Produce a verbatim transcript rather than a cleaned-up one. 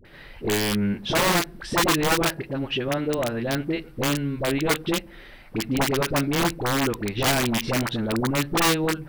Eh, son una serie de obras que estamos llevando adelante en Bariloche, que tiene que ver también con lo que ya iniciamos en Laguna del Trébol,